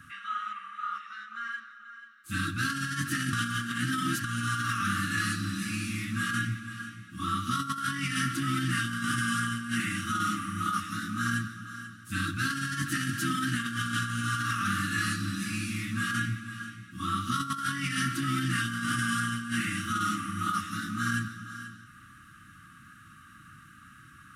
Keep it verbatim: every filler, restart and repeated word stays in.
فبات أهلنا على الإيمان وغايتنا رضا الرحمن فباتتنا على الإيمان وغايتنا رضا الرحمن